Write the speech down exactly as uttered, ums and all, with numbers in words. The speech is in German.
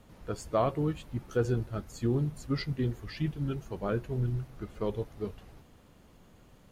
dass dadurch die Präsentation zwischen den verschiedenen Verwaltungen gefördert wird.